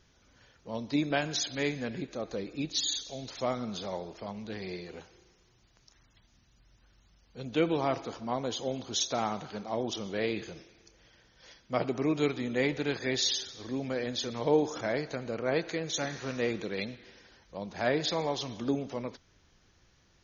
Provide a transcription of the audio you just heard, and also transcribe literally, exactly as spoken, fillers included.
Want die mens meende niet dat hij iets ontvangen zal van de Heere. Een dubbelhartig man is ongestadig in al zijn wegen. Maar de broeder die nederig is, roemen in zijn hoogheid en de rijke in zijn vernedering, want hij zal als een bloem van het